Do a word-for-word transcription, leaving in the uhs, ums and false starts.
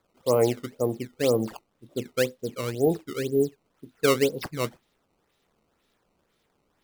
trying to come to terms with the fact that I won't be able to travel as much.